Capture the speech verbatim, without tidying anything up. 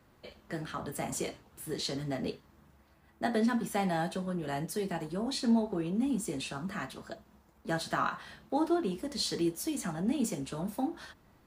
更好的展现自身的能力。那本场比赛呢，中国女篮最大的优势莫过于内线双塔组合。要知道啊，波多黎各的实力最强的内线中锋